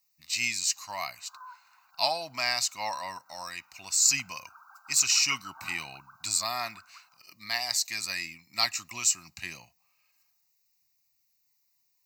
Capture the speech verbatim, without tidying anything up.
Jesus Christ. All masks are, are, are a placebo. It's a sugar pill designed mask as a nitroglycerin pill.